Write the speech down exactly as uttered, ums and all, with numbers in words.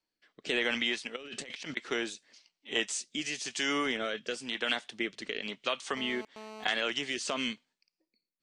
Okay, they're going to be used in early detection because it's easy to do. You know, it doesn't. You don't have to be able to get any blood from you, and it'll give you some